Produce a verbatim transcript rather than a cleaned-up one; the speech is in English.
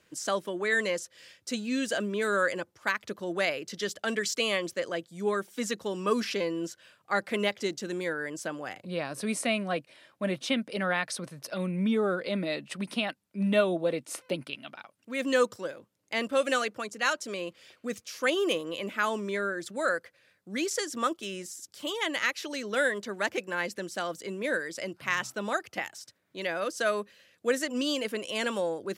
self-awareness to use a mirror in a practical way, to just understand that, like, your physical motions are connected to the mirror in some way. Yeah, so he's saying, like, when a chimp interacts with its own mirror image, we can't know what it's thinking about. We have no clue. And Povinelli pointed out to me, with training in how mirrors work, Reese's monkeys can actually learn to recognize themselves in mirrors and pass the mark test, you know? So what does it mean if an animal with